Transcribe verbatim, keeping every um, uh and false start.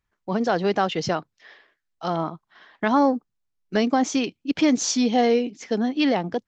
我很早就会到学校，呃，然后没关系，一片漆黑，可能一两个